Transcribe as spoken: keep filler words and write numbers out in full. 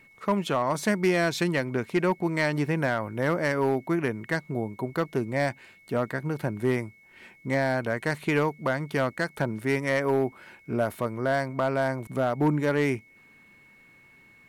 Không rõ Serbia sẽ nhận được khí đốt của Nga như thế nào nếu e u quyết định cắt nguồn cung cấp từ Nga cho các nước thành viên. Nga đã cắt khí đốt bán cho các thành viên e u là Phần Lan, Ba Lan và Bulgaria.